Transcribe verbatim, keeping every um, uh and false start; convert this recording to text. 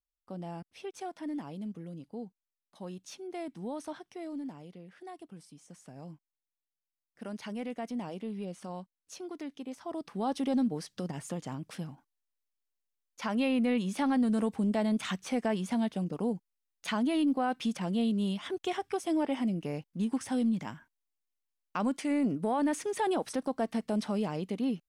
거나 휠체어 타는 아이는 물론이고 거의 침대에 누워서 학교에 오는 아이를 흔하게 볼 수 있었어요. 그런 장애를 가진 아이를 위해서 친구들끼리 서로 도와주려는 모습도 낯설지 않고요. 장애인을 이상한 눈으로 본다는 자체가 이상할 정도로 장애인과 비장애인이 함께 학교 생활을 하는 게 미국 사회입니다. 아무튼 뭐 하나 승산이 없을 것 같았던 저희 아이들이